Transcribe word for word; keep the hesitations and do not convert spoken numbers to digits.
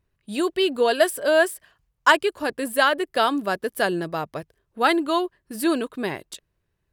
U P گولس ٲس اکہ کھۄتہٕ زیادٕ کم وتہٕ ژلنہٕ باپتھ، وۄنۍ گوٚو زیوٗنُکھ میچ۔